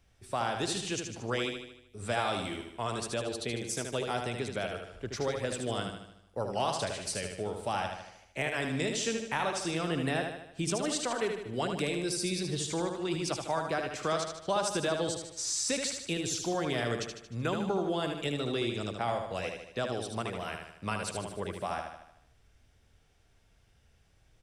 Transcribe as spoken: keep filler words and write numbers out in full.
Five. This is just great value on this Devils team that simply, I think, is better. Detroit has won, or lost, I should say, four or five. And I mentioned Alex Leon in net. He's only started one game this season. Historically, he's a hard guy to trust. Plus, the Devils, sixth in scoring average, number one in the league on the power play. Devils money line, minus one forty-five.